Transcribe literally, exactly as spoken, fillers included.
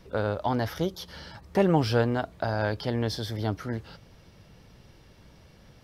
euh, en Afrique, tellement jeune euh, qu'elle ne se souvient plus